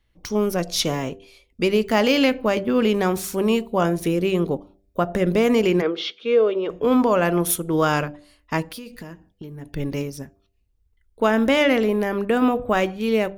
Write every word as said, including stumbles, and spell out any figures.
Tunza chai. Birika lile kwa juu lina mfuniko wa mviringo, kwa pembeni lina mshikio wenye umbo la nusu duara. Hakika linapendeza. Kwa mbele lina mdomo kwa ajili ya